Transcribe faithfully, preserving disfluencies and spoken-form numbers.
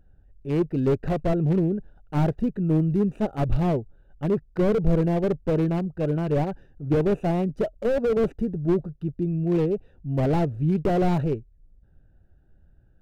एक लेखापाल म्हणून आर्थिक नोंदींचा अभाव आणि कर भरण्यावर परिणाम करणाऱ्या व्यवसायांच्या अव्यवस्थित बुक कीपिंगमुळे मला वीट आला आहे.